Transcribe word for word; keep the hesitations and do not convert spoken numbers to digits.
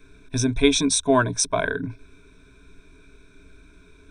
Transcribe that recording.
His impatient scorn expired.